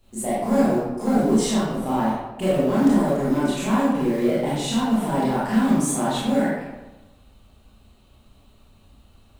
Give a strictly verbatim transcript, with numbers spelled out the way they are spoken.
Is that grow, grow with Shopify. Get a one dollar per month trial period at shopify dot com slash work.